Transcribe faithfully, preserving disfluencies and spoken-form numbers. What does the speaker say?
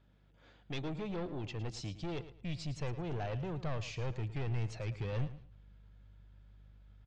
美国约有五成的企业预计在未来六到十二个月内裁员。